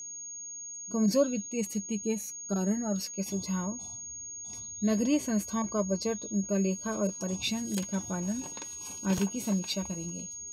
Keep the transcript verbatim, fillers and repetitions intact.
कमज़ोर वित्तीय स्थिति के कारण और उसके सुझाव, नगरीय संस्थाओं का बजट, उनका लेखा और परीक्षण, लेखा पालन आदि की समीक्षा करेंगे।